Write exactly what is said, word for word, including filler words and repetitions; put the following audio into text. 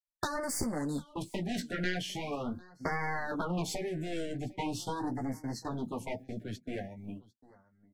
Paolo Simoni. Questo disco nasce da, da una serie di, di pensieri, di riflessioni che ho fatto in questi anni.